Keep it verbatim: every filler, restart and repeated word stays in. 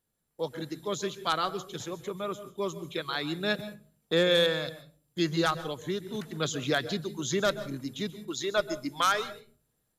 Ο κριτικός έχει παράδοση και σε όποιο μέρος του κόσμου και να είναι, ε, τη διατροφή του, τη μεσογειακή του κουζίνα, την κριτική του κουζίνα, την τιμάει